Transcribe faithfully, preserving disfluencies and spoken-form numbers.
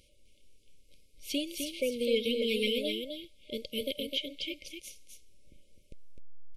Scenes from the Ramayana and other ancient texts.